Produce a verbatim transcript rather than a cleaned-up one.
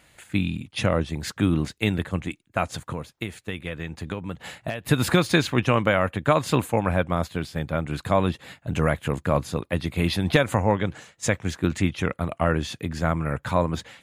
fee charging schools in the country. That's, of course, if they get into government. Uh, to discuss this, we're joined by Arthur Godsill, former headmaster of St Andrews College and director of Godsill Education, Jennifer Horgan, secondary school teacher and Irish Examiner columnist.